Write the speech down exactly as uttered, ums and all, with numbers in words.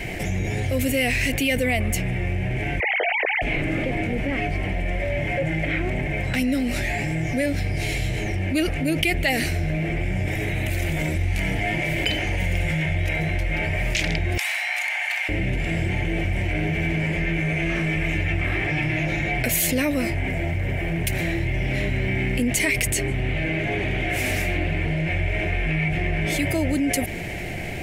Over there, at the other end. Get through that? But how? I know. We'll... We'll... We'll get there. A flower. Intact. Hugo wouldn't have...